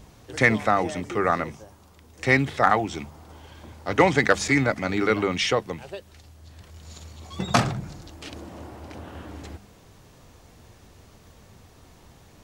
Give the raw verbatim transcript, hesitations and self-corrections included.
ten thousand per annum. ten thousand. I don't think I've seen that many, let alone shot them.